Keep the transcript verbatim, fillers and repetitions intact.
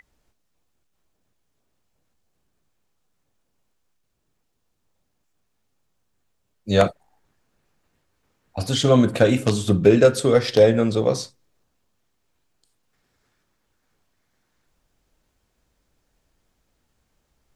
Ja. Hast du schon mal mit K I versucht, so Bilder zu erstellen und sowas?